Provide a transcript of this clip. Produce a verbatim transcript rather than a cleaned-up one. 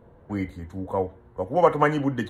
bweti tuukawo lwakuba batumanyi budde